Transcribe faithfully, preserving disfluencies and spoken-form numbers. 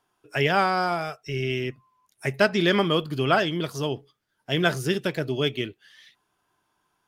היה, הייתה דילמה מאוד גדולה, האם לחזור, האם להחזיר את הכדורגל